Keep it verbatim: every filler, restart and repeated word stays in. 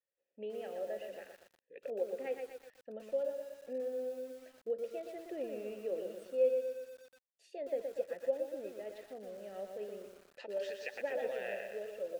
民谣的是吧？我不太怎么说呢，嗯，我天生对于有一些现在假装自己在唱民谣，所以和 rap 型的歌手，我